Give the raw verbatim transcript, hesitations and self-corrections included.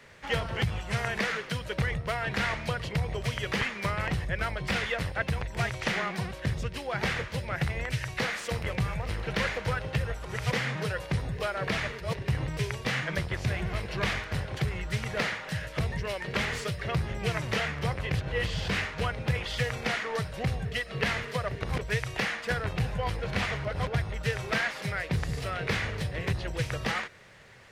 Your behind, heard it through the grapevine. How much longer will you be mine? And I'ma tell ya, I don't like drama. So do I have to put my hand cuffs on your mama? Cause what the butt did it for me with her crew, but I'd rather help you boo and make you say humdrum, tweezy up, humdrum, don't succumb when I'm done bucket-ish. One nation under a groove, get down for the fun of it. Tear the roof off this motherfucker like we did last night, son, and hit you with the pop.